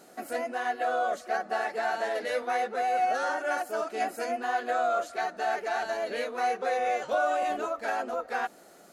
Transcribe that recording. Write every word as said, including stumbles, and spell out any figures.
Син Алёшка, догадливый был, раз сукин сын Алёшка, догадливый был. Ой, ну-ка, ну-ка.